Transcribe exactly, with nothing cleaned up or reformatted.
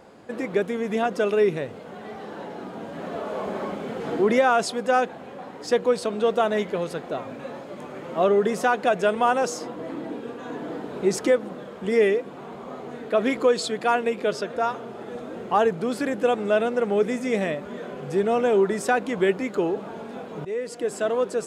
राजनीतिक गतिविधियां चल रही है। उड़िया अस्मिता से कोई समझौता नहीं हो सकता और उड़ीसा का जनमानस इसके लिए कभी कोई स्वीकार नहीं कर सकता। और दूसरी तरफ नरेंद्र मोदी जी हैं जिन्होंने उड़ीसा की बेटी को देश के सर्वोच्च